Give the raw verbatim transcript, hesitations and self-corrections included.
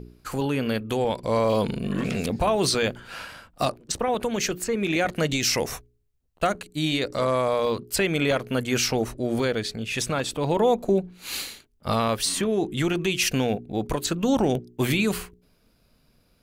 хвилини до е, паузи. Справа в тому, що цей мільярд надійшов. Так, і е, цей мільярд надійшов у вересні дві тисячі шістнадцятого року. Е, всю юридичну процедуру вів